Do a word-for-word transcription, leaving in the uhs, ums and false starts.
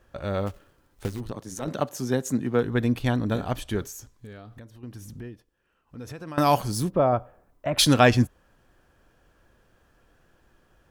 äh, versucht auch den Sand abzusetzen über, über den Kern und dann abstürzt. Ja. Ganz berühmtes Bild. Und das hätte man auch super actionreich